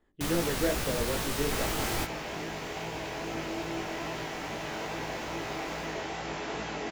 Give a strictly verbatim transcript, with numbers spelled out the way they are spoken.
You don't regret uh, what you did then?